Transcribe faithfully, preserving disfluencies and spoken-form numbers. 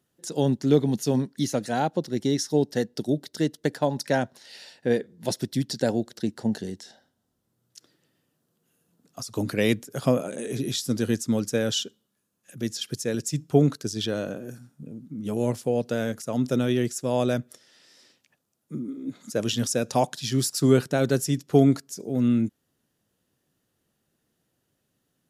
Und schauen wir zum Isar Gräber. Der Regierungsrat hat den Rücktritt bekannt gegeben. Was bedeutet der Rücktritt konkret? Also konkret ist es natürlich jetzt mal zuerst ein bisschen ein spezieller Zeitpunkt. Das ist ein Jahr vor den Gesamterneuerungswahlen. Sehr wahrscheinlich sehr taktisch ausgesucht, auch der Zeitpunkt. Und